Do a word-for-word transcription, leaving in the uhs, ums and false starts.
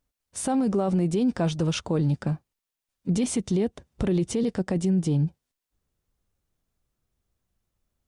Самый главный день каждого школьника. Десять лет пролетели как один день.